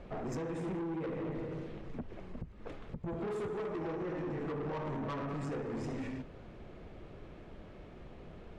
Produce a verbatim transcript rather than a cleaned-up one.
les industries minières, pour concevoir des modèles de développement urbain plus inclusifs.